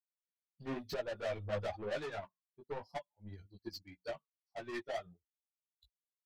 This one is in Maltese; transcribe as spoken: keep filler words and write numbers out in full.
li ġala darba daħlu għaliha ikun ħaqhom jieħdu tiżbita ħalli jitgħallmu.